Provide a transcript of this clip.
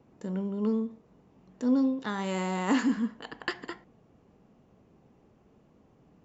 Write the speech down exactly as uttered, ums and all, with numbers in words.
Dun dun dun dun. Dun dun. Ah yeah yeah yeah